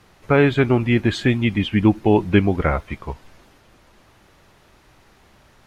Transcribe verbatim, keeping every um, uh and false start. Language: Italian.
Il paese non diede segni di sviluppo demografico.